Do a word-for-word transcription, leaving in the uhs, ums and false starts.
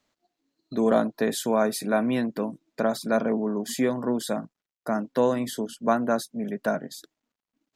Durante su aislamiento tras la Revolución rusa, cantó en sus bandas militares.